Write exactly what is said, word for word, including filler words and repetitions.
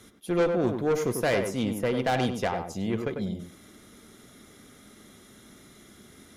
俱乐部多数赛季在意大利甲级和乙